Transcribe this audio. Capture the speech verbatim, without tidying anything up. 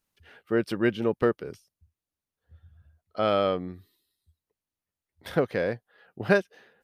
for its original purpose. Um, okay. What?